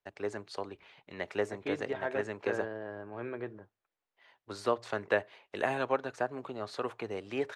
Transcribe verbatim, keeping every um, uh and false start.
إنك لازم تصلّي، إنك لازم أكيد كذا، دي إنك حاجات لازم كذا. آه، مهمة جدًا. بالضبط، فأنت الأهل برضك ساعات ممكن يأثّروا في كده، ليه